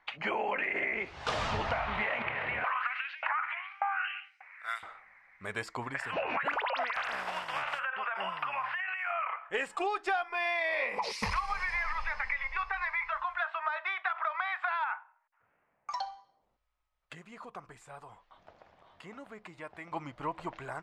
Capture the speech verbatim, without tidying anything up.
Yuri, tú también querías ah, me descubriste. ¡Tu debut como senior! ¡Escúchame! ¡No volveré a Rusia hasta que el idiota de Víctor cumpla su maldita promesa! ¡Qué viejo tan pesado! ¿Qué no ve que ya tengo mi propio plan?